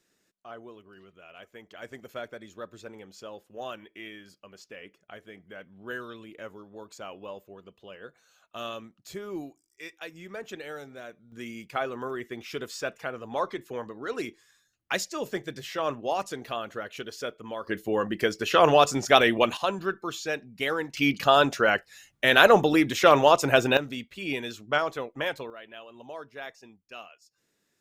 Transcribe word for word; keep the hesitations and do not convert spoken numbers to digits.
I will agree with that. I think I think the fact that he's representing himself, one, is a mistake. I think that rarely ever works out well for the player. Um, two, it, you mentioned, Aaron, that the Kyler Murray thing should have set kind of the market for him, but really, I still think the Deshaun Watson contract should have set the market for him, because Deshaun Watson's got a one hundred percent guaranteed contract, and I don't believe Deshaun Watson has an M V P in his mantle, mantle right now, and Lamar Jackson does.